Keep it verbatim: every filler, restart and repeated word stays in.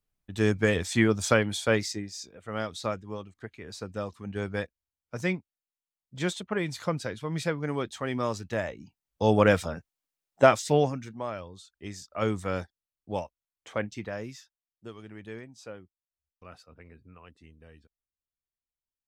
do a bit. A few other famous faces from outside the world of cricket have said they'll come and do a bit. I think, just to put it into context, when we say we're going to work twenty miles a day or whatever, that four hundred miles is over, what, twenty days that we're going to be doing? So, less, I think it's nineteen days.